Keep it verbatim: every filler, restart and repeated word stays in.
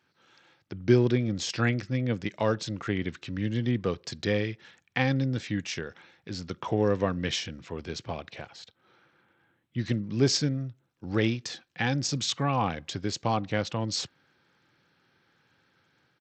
the building and strengthening of the arts and creative community both today and in the future is at the core of our mission for this podcast. You can listen, rate, and subscribe to this podcast on